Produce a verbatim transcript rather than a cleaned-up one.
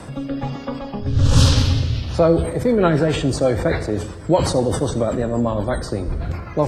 So, if immunisation's so effective, what's all the fuss about the M M R vaccine? Well,